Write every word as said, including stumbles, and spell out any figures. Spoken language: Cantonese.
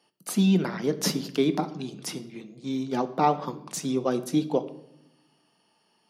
知那一次幾百年前原意有包含智慧之國。